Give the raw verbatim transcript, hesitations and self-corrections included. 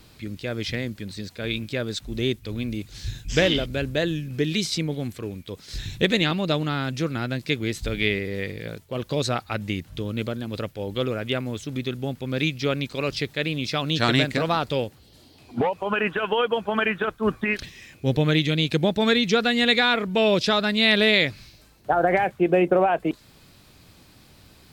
più in chiave Champions, in chiave scudetto, quindi bella, bel, bel, bellissimo confronto. E veniamo da una giornata anche questa che qualcosa ha detto, ne parliamo tra poco. Allora diamo subito il buon pomeriggio a Niccolò Ceccarini. Ciao Nick, Ciao, ben Nick. trovato. Buon pomeriggio a voi, buon pomeriggio a tutti. Buon pomeriggio Nick, buon pomeriggio a Daniele Garbo. Ciao Daniele. Ciao ragazzi, ben ritrovati.